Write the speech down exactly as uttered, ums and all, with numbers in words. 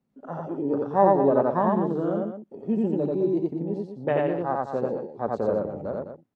xalq olaraq hamımızın hüznlə qeyd etdiyimiz bəlli hadisə, hadisələr var da.